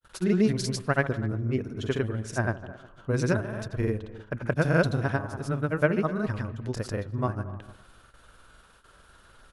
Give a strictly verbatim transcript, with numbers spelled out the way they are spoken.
leaving Franklin in the midst of the shivering sand, where his aunt appeared, and returned to the house in a very unaccountable state of mind.